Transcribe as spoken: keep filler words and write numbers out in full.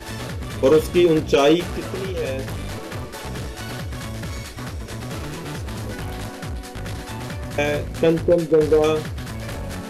और उसकी ऊंचाई कितनी है? कंचनजंगा